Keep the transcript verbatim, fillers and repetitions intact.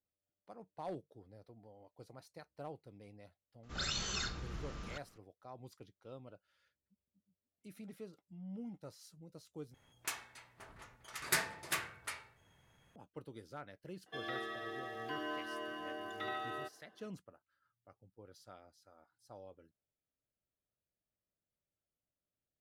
para o palco, né? Então, uma coisa mais teatral também, né? Então, orquestra, vocal, música de câmara. Enfim, ele fez muitas, muitas coisas. A portuguesar, né? Três projetos para a orquestra, né? Ele levou sete anos para compor essa, essa, essa obra.